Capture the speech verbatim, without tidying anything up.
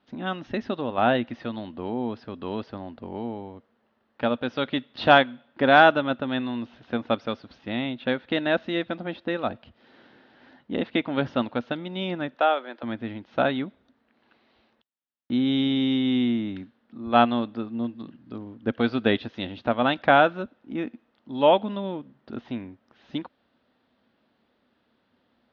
Assim, ah, não sei se eu dou like, se eu não dou, se eu dou, se eu não dou. Aquela pessoa que te agrada, mas também não, você não sabe se é o suficiente. Aí eu fiquei nessa e eventualmente dei like. E aí fiquei conversando com essa menina e tal, eventualmente a gente saiu. E lá no, do, no do, depois do date, assim, a gente tava lá em casa e logo no, assim, cinco